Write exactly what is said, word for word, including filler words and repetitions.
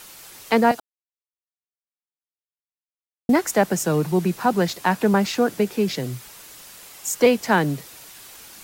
And I... Next episode will be published after my short vacation. Stay tuned.